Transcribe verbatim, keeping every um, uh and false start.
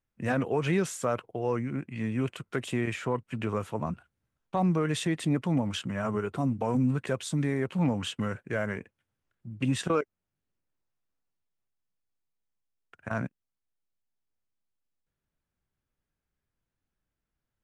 Yani o Reels'lar, o Yu- YouTube'daki short videolar falan tam böyle şey için yapılmamış mı ya? Böyle tam bağımlılık yapsın diye yapılmamış mı? Yani bilinçli olarak yani